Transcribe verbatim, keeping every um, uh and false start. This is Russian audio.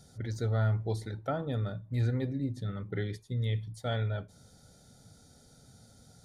Призываем после Танина незамедлительно провести неофициальное